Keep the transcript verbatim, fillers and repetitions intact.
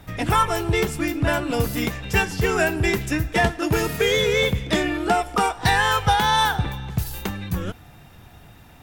In harmony, sweet melody, just you and me together, we'll be in love forever.